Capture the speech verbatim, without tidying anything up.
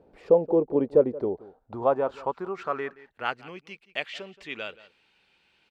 শঙ্কর পরিচালিত দু হাজার সতেরো সালের রাজনৈতিক অ্যাকশন থ্রিলার